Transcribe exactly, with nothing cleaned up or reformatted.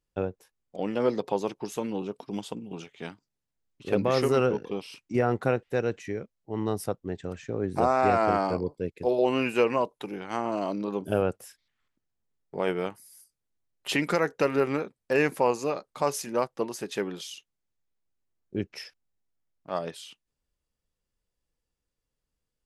Evet. on levelde pazar kursan ne olacak, kurmasan ne olacak ya? Bir Ya tane düşüyor mu ki o bazıları kadar? yan karakter açıyor. Ondan satmaya çalışıyor. O yüzden diğer karakter Ha, bottayken. o onun üzerine attırıyor. Ha, anladım. Evet. Vay be. Çin karakterlerini en fazla kaç silah dalı seçebilir? Üç. Hayır.